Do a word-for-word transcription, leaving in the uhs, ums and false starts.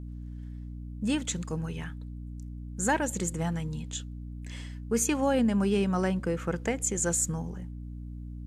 Дівчинко моя, зараз різдвяна ніч. Усі воїни моєї маленької фортеці заснули.